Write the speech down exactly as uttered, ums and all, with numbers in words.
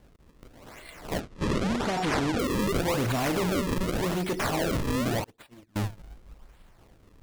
wurde weiterhin über die getrauben